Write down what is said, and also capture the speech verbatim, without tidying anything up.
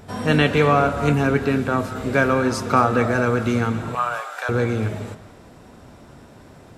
The native inhabitant of Gallo is called a Gallovidian or a Galwegian.